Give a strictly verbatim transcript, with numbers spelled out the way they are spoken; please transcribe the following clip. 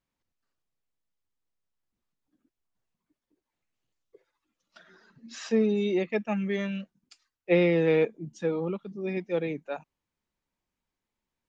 Sí, es que también, eh, según lo que tú dijiste ahorita,